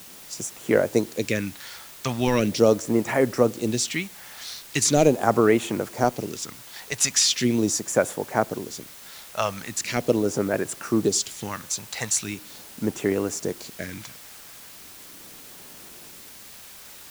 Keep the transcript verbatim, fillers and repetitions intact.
It's just here. I think, again, the war on drugs and the entire drug industry, it's not an aberration of capitalism. It's extremely successful capitalism. Um, it's capitalism at its crudest form. It's intensely materialistic and